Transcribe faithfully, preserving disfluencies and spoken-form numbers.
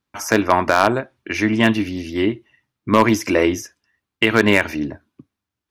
Marcel Vandal, Julien Duvivier, Maurice Gleize et René Hervil.